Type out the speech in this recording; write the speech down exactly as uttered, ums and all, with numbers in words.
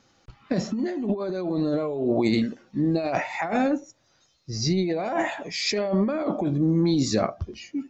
A-ten-an warraw n Rawil: Naḥat, Ziraḥ, Cama akked Miza.